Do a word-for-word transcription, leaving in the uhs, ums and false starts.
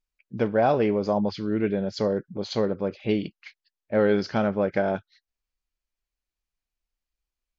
the rally was almost rooted in a sort was sort of like hate, or it was kind of like a